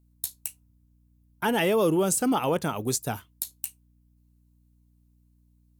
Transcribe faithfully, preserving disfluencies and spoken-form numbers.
Ana yawan ruwan sama a watan Agusta.